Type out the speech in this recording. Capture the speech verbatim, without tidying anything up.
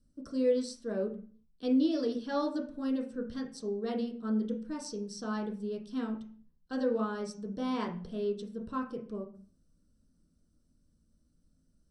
cleared his throat, and Neely held the point of her pencil ready on the depressing side of the account, otherwise the bad page of the pocketbook.